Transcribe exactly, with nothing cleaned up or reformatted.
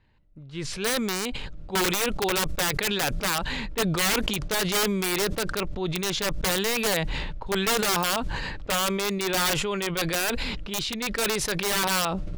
जिसलै में कोरियर कोला पैकट लैता ते गौर कीता जे एह् मेरे तक्कर पुज्जने शा पैह्‌लें गै खु'ल्ले दा हा तां में निराश होने बगैर किश निं करी सकेआ हा।